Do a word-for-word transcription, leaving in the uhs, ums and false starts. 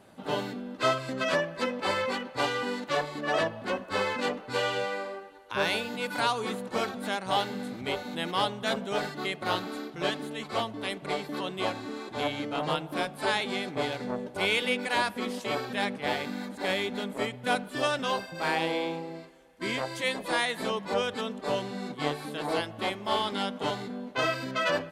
Eine Frau ist kurzerhand mit nem andern durchgebrannt. Plötzlich kommt ein Brief von ihr, lieber Mann, verzeihe mir. Telegrafisch schickt er gleich, Skate und fügt dazu noch bei. Bittchen sei so gut und komm, jetzt sind die Männer dumm.